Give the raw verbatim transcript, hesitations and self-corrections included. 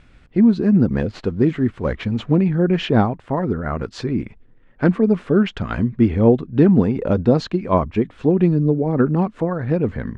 He was in the midst of these reflections when he heard a shout farther out at sea, and for the first time beheld dimly a dusky object floating in the water not far ahead of him.